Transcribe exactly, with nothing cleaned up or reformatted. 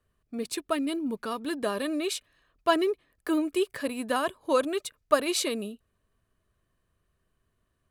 مےٚ چھ پننین مقابلہٕ دارن نش پنٕنۍ قیمتی خریدار ہورنچ پریشانی۔